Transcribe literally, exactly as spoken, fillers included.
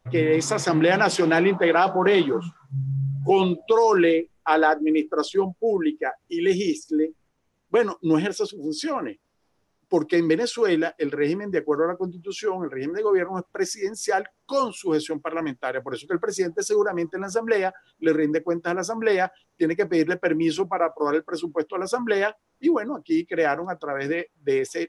que esa Asamblea Nacional integrada por ellos controle a la administración pública y legisle, bueno, no ejerza sus funciones. Porque en Venezuela el régimen, de acuerdo a la Constitución, el régimen de gobierno es presidencial con sujeción parlamentaria. Por eso que el presidente seguramente en la Asamblea le rinde cuentas a la Asamblea, tiene que pedirle permiso para aprobar el presupuesto a la Asamblea, y bueno, aquí crearon a través de, de ese